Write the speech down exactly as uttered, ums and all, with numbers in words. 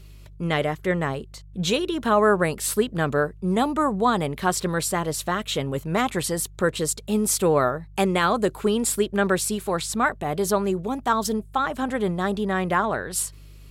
Night after night, J D. Power ranks Sleep Number number one in customer satisfaction with mattresses purchased in-store. And now the Queen Sleep Number C four Smart Bed is only one thousand five hundred ninety-nine dollars.